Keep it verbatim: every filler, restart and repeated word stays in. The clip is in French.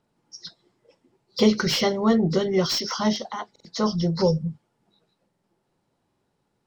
Quelques chanoines donnent leur suffrage à Hector de Bourbon.